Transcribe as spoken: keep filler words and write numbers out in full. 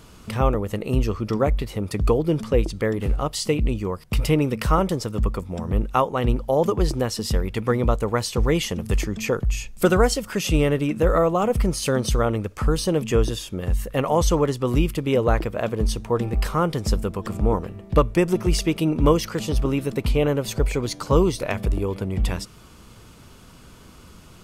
encounter with an angel who directed him to golden plates buried in upstate New York containing the contents of the Book of Mormon, outlining all that was necessary to bring about the restoration of the true church. For the rest of Christianity, there are a lot of concerns surrounding the person of Joseph Smith and also what is believed to be a lack of evidence supporting the contents of the Book of Mormon. But biblically speaking, most Christians believe that the canon of Scripture was closed after the Old and New Testament.